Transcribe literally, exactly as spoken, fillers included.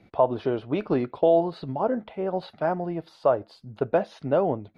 Publishers Weekly calls Modern Tales family of sites the best known